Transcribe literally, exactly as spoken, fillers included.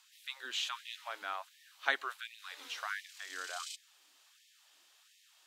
fingers shoved in my mouth, hyperventilating, trying to figure it out.